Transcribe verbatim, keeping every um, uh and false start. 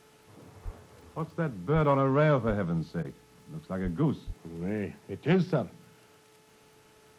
What's that bird on a rail, for heaven's sake? Looks like a goose. Oui, it is, sir.